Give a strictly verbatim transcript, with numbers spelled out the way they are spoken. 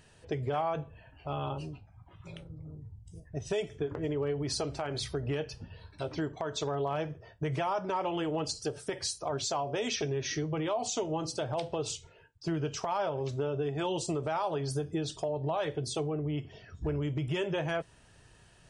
To God, um, I think that, anyway, we sometimes forget uh, through parts of our life that God not only wants to fix our salvation issue, but He also wants to help us through the trials, the, the hills and the valleys that is called life. And so when we when we begin to have